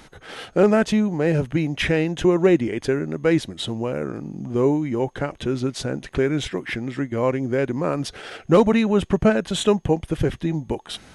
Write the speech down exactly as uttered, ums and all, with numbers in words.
and that you may have been chained to a radiator in a basement somewhere, and though your captors had sent clear instructions regarding their demands, nobody was prepared to stump up the fifteen bucks.